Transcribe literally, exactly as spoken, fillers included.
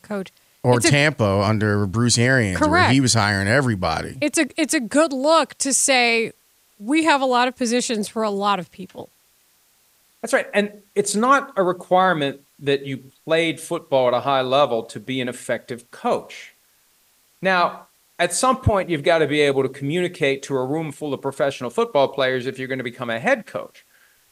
coach. Or it's Tampa a, under Bruce Arians, correct. Where he was hiring everybody. It's a it's a good look to say we have a lot of positions for a lot of people. That's right. And it's not a requirement that you played football at a high level to be an effective coach. Now, at some point, you've got to be able to communicate to a room full of professional football players if you're going to become a head coach.